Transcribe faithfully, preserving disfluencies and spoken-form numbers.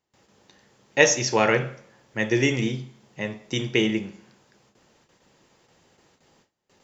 S Iswaran, Madeleine Lee and Tin Pei Ling